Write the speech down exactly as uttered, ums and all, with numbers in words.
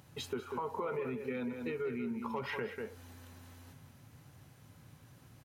Franco-américaine Evelyn Crochet.